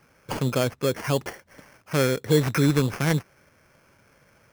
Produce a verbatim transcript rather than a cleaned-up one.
Some guy's book helped her, his grieving friend.